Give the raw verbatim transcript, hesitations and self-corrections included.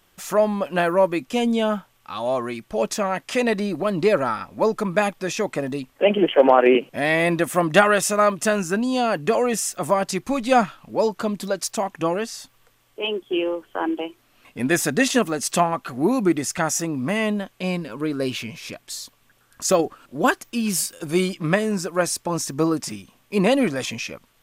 From Nairobi, Kenya, our reporter Kennedy Wandera. Welcome back to the show, Kennedy. Thank you, Shomari. And from Dar es Salaam, Tanzania, Doris Avati Puja. Welcome to Let's Talk, Doris. Thank you, Sunday. In this edition of Let's Talk, we'll be discussing men in relationships. So, what is the man's responsibility in any relationship?